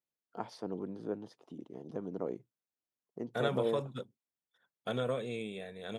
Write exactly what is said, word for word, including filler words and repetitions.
أحسن وبالنسبة لناس كتير يعني ده من رأيي، أنت أنا بقى بافضّل أنا رأيي يعني أنا